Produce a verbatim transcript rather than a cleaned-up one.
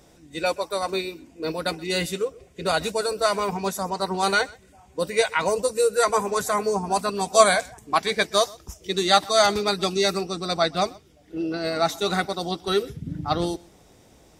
জিলা উপায়ুক্তক আমি মেমোৰাণ্ডাম দি আহিছিলোঁ, কিন্তু আজি পৰ্যন্ত আমাৰ সমস্যা সমাধান হোৱা নাই। গতিকে আগন্তুক দিনত যদি আমাৰ সমস্যাসমূহ সমাধান নকৰে মাটিৰ ক্ষেত্ৰত, কিন্তু ইয়াতকৈ আমি মানে জংগী আন্দোলন কৰিবলৈ বাধ্য হ'ম। ৰাষ্ট্ৰীয় ঘাইপথ অৱৰোধ কৰিম আৰু